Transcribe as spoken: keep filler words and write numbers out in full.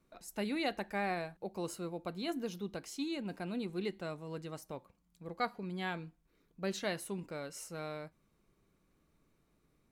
Стою я такая около своего подъезда, жду такси накануне вылета в Владивосток. В руках у меня большая сумка с